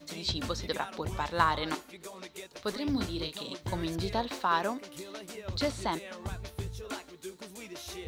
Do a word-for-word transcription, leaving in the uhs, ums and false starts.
di cibo si dovrà pur parlare, no? Potremmo dire che, come in Gita al faro, c'è sempre